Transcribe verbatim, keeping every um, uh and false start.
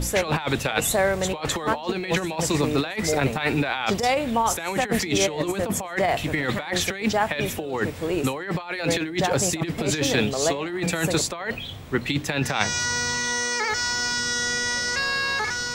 Central habitat. Squat toward all the major muscles of the legs and tighten the abs. Stand with your feet shoulder width apart, keeping your back straight, head forward. Lower your body until you reach a seated position. Slowly return to start. Repeat ten times.